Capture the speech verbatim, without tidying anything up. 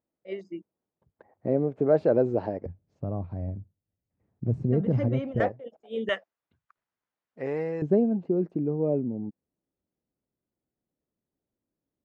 إيش دي؟ هي ما بتبقاش ألذ حاجة الصراحة يعني، بس طب بقية بتحب الحاجات إيه من الأكل التقيل ده؟ آآ زي ما أنتِ قُلتِ اللي هو المم